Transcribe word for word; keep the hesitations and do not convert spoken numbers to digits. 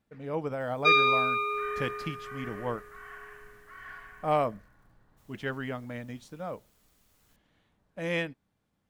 me over there, I later learned to teach me to work, um, which every young man needs to know. And